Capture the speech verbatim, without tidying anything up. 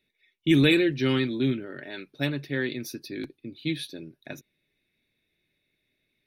He later joined Lunar and Planetary Institute in Houston as